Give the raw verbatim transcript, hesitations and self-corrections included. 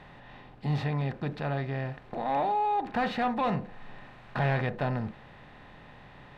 인생의 끝자락에 꼭 다시 한번 가야겠다는